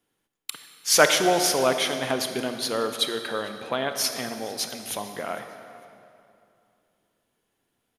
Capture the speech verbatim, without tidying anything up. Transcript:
Sexual selection has been observed to occur in plants, animals, and fungi.